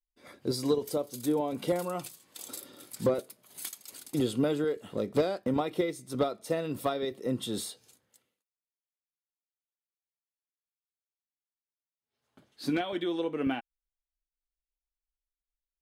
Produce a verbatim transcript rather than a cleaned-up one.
This is a little tough to do on camera, but you just measure it like that. In my case, it's about ten and five eighths inches. So now we do a little bit of math.